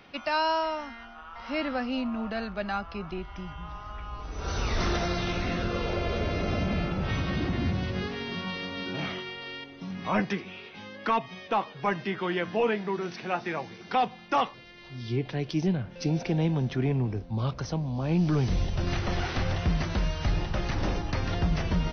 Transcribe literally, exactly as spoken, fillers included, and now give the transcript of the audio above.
बेटा फिर वही नूडल बना के देती हूँ। आंटी, कब तक बंटी को ये बोरिंग नूडल्स खिलाती रहोगी? कब तक? ये ट्राई कीजिए ना, चिंग्स के नए मंचूरियन नूडल, माँ कसम माइंड ब्लोइंग है।